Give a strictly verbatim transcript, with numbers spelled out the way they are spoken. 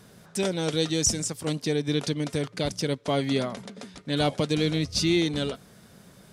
Na radio senza frontiere direttamente dal carcere Pavia, nella Padellinici, nella